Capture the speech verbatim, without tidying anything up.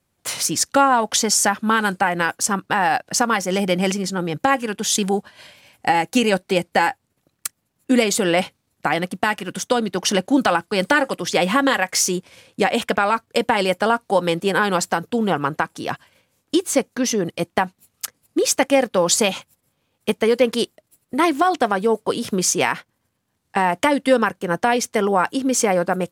siis kaauksessa. Maanantaina sam, äh, samaisen lehden Helsingin Sanomien pääkirjoitussivu äh, kirjoitti, että yleisölle tai ainakin pääkirjoitustoimitukselle kuntalakkojen tarkoitus jäi hämäräksi ja ehkäpä lak- epäili, että lakkoon mentiin ainoastaan tunnelman takia. Itse kysyn, että mistä kertoo se, että jotenkin näin valtava joukko ihmisiä ää, käy työmarkkinataistelua, ihmisiä, joita me